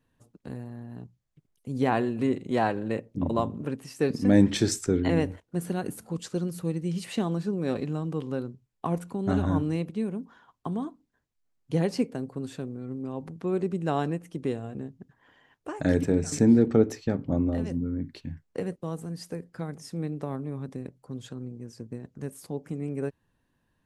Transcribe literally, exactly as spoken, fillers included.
Ee, yerli yerli Hı hı. olan Britishler için. Manchester gibi. Evet, mesela İskoçların söylediği hiçbir şey anlaşılmıyor İrlandalıların. Artık onları Aha. anlayabiliyorum ama gerçekten konuşamıyorum ya. Bu böyle bir lanet gibi yani. Belki Evet, evet. bilmiyorum. Senin de pratik yapman Evet, lazım demek ki. evet bazen işte kardeşim beni darlıyor hadi konuşalım İngilizce diye. Let's talk in English.